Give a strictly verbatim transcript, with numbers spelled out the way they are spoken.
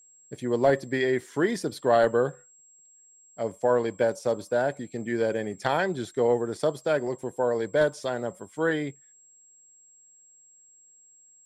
If you would like to be a free subscriber of Farley Bet Substack, you can do that anytime. Just go over to Substack, look for Farley Bet, sign up for free.